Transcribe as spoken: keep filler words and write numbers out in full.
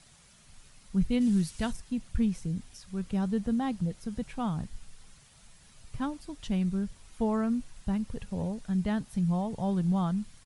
within whose dusky precincts were gathered the magnates of the tribe. Council chamber, forum, banquet hall, and dancing hall all in one,